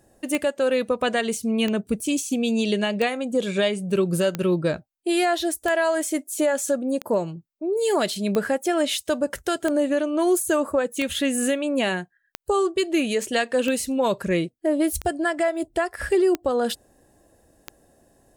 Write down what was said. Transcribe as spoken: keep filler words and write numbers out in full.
Люди, которые попадались мне на пути, семенили ногами, держась друг за друга. Я же старалась идти особняком. Не очень бы хотелось, чтобы кто-то навернулся, ухватившись за меня. Полбеды, если окажусь мокрой, ведь под ногами так хлюпало, что...